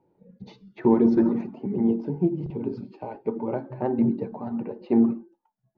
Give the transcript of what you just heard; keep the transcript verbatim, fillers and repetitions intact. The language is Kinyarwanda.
Iki cyorezo gifite ibimenyetso nk'iby'icyorezo cya Ebola kandi bijya kwandura kimwe.